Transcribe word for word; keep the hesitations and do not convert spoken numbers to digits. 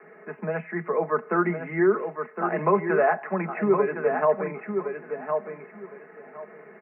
this ministry for over thirty years, over thirty uh, and most years, of that, twenty-two uh, of it has been helping. twenty-two of it has been helping.